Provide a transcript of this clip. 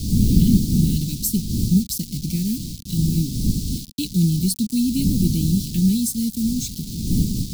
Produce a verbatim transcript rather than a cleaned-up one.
Má dva psy, Mopse Edgara a Maju. I oni vystupují v jeho videích a mají své fanoušky.